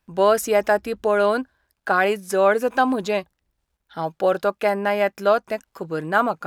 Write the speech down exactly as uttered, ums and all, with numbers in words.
बस येता ती पळोवन काळीज जड जाता म्हजें. हांव परतो केन्ना येतलों तें खबर ना म्हाका.